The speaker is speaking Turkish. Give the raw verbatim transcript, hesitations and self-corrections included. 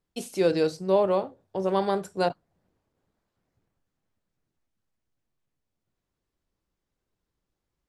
istiyor diyorsun. Doğru. O zaman mantıklı.